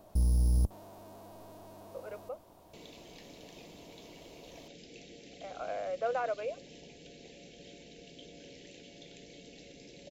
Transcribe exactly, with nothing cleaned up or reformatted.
في أوروبا. دولة عربية.